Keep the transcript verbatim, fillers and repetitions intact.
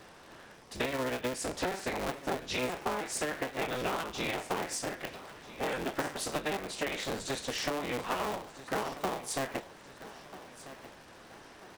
Today we're going to do some testing with the G F I circuit and a non-G F I circuit. And the purpose of the demonstration is just to show you how ground fault circuit